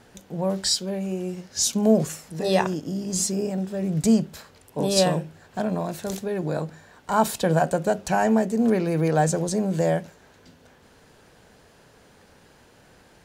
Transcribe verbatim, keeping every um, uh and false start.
works very smooth, very yeah. easy and very deep also. Yeah. I don't know, I felt very well. After that, at that time, I didn't really realize I was in there.